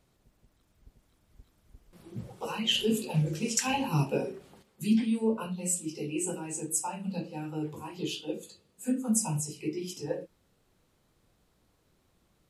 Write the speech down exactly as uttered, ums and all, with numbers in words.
Braille-Schrift ermöglicht Teilhabe. Video anlässlich der Lesereise zweihundert Jahre Braille-Schrift, fünfundzwanzig Gedichte.